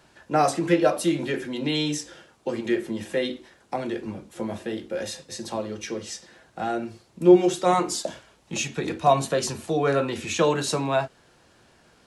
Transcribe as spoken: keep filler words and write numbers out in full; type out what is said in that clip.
Now it's completely up to you. You can do it from your knees or you can do it from your feet. I'm going to do it from my feet, but it's, it's entirely your choice. Um, normal stance, you should put your palms facing forward underneath your shoulders somewhere.